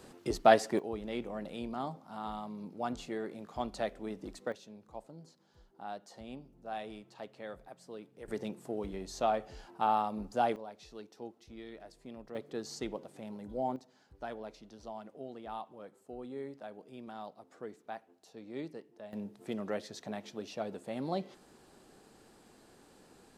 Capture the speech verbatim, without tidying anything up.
is basically all you need, or an email. Um, once you're in contact with the Expression Coffins uh, team, they take care of absolutely everything for you. So um, they will actually talk to you as funeral directors, see what the family want. They will actually design all the artwork for you. They will email a proof back to you that then funeral directors can actually show the family.